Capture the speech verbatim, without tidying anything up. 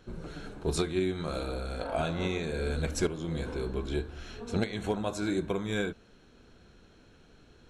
v podstatě jim ani nechci rozumět, jo, protože jsem informace je pro mě